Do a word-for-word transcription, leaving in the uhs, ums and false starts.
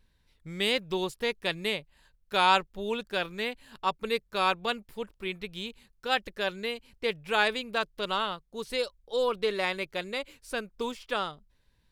में दोस्तें कन्नै कारपूल करने, अपने कार्बन फुटप्रिंट गी घट्ट करने ते ड्राइविंग दा तनाऽ कुसै होर दे लैने कन्नै संतुश्ट आं।